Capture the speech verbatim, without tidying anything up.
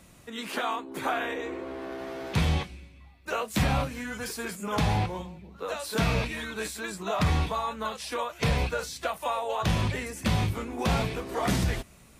You can't pay. They'll tell you this is normal. They'll tell you this is love. I'm not sure if the stuff I want is even worth the price.